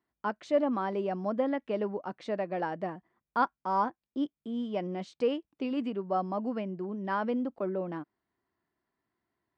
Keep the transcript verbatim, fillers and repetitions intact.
ಅಕ್ಷರಮಾಲೆಯ ಮೊದಲ ಕೆಲವು ಅಕ್ಷರಗಳಾದ ಅ ಆ ಇ ಈ ಯನ್ನಷ್ಟೇ ತಿಳಿದಿರುವ ಮಗುವೆಂದು ನಾವೆಂದುಕೊಳ್ಳೋಣ.